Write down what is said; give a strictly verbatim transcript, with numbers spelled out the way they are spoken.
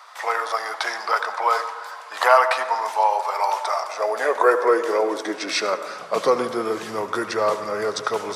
Players on your team that can play, you got to keep them involved at all times. You know, when you're a great player, you can always get your shot. I thought he did a you know good job. You know, he has a couple of